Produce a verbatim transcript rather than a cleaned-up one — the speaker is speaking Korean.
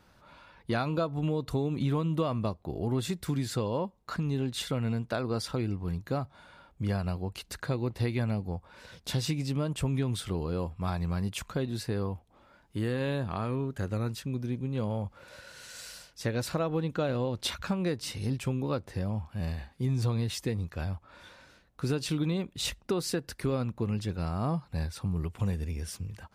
양가 부모 도움 일 원도 안 받고 오롯이 둘이서 큰일을 치러내는 딸과 사위를 보니까 미안하고 기특하고 대견하고 자식이지만 존경스러워요. 많이 많이 축하해 주세요. 예, 아유 대단한 친구들이군요. 제가 살아보니까요 착한 게 제일 좋은 것 같아요. 예, 인성의 시대니까요. 구사칠구 님 식도 세트 교환권을 제가 네, 선물로 보내드리겠습니다.